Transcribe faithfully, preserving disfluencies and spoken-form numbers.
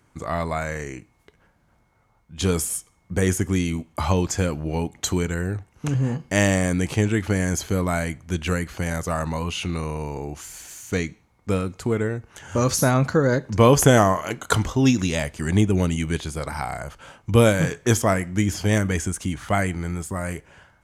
are like just basically Hotep woke Twitter. Mm-hmm. And the Kendrick fans feel like the Drake fans are emotional fake thug Twitter. Both sound correct. Both sound completely accurate. Neither one of you bitches at a hive. But it's like these fan bases keep fighting, and it's like